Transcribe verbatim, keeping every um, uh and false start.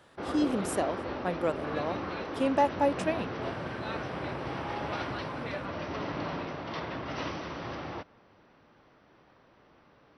He himself, my brother-in-law, came back by train.